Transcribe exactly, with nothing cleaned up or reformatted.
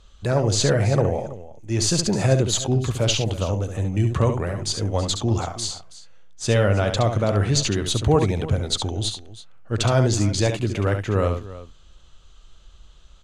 Now with Sarah Hannawalt, the Assistant Head of School Professional Development and New Programs at One Schoolhouse. Sarah and I talk about her history of supporting independent schools, her time as the Executive Director of